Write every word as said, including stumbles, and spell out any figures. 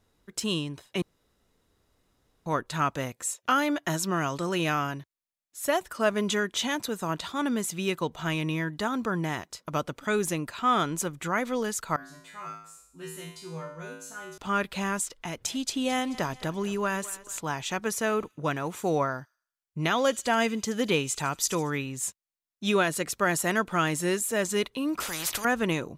thirteenth. Court topics. I'm Esmeralda Leon. Seth Clevenger chats with autonomous vehicle pioneer Don Burnett about the pros and cons of driverless cars and trucks. Listen to our Road Signs podcast at ttn.ws slash episode 104. Now let's dive into the day's top stories. U S Xpress Enterprises says it increased revenue.